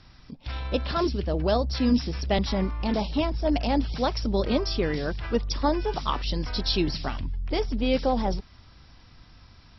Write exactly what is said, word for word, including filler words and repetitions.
It comes with a well-tuned suspension and a handsome and flexible interior with tons of options to choose from. This vehicle has